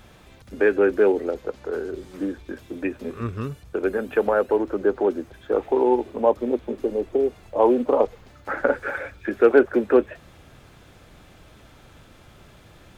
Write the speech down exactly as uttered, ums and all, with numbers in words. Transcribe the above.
B doi B-urile astea pe business to business, uh-huh. să vedem ce mai a apărut în depozit. Și acolo, numai primesc un S M S, au intrat. Și să vezi când toți